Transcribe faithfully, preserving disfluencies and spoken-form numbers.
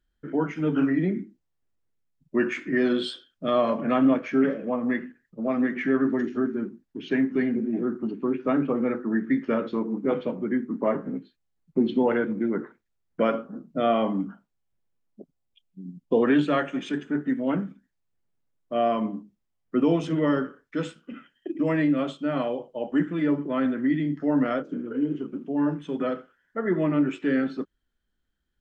portion of the meeting, which is, uh, and I'm not sure, I want to make, I want to make sure everybody's heard the, the same thing that we heard for the first time, so I'm going to have to repeat that. So if we've got something to do for five minutes, please go ahead and do it. But, um, so it is actually six fifty-one. Um, for those who are just joining us now, I'll briefly outline the meeting format and the rules of the forum so that everyone understands the